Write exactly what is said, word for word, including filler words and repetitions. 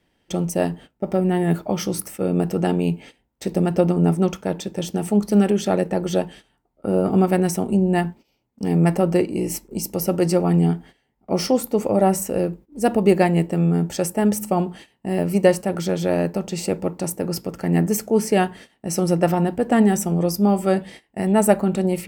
dotyczące popełnianych oszustw metodami, czy to metodą na wnuczka, czy też na funkcjonariusza, ale także omawiane są inne metody i sposoby działania oszustów oraz zapobieganie tym przestępstwom. Widać także, że toczy się podczas tego spotkania dyskusja, są zadawane pytania, są rozmowy. Na zakończenie